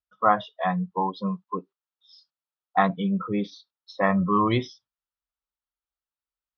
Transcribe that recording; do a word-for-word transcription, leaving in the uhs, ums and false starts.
fresh and frozen foods, and increase Sainsbury's